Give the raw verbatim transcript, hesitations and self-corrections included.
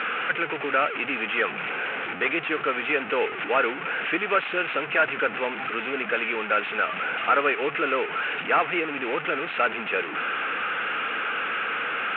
జట్లకు కూడా ఇది విజయం. బెగిచ్ యొక్క విజయంతో వారు ఫిలిబస్టర్ సంఖ్యాధికత్వం రుజువుని కలిగి ఉండాల్సిన అరవై ఓట్లలో యాభై ఎనిమిది ఓట్లను సాధించారు.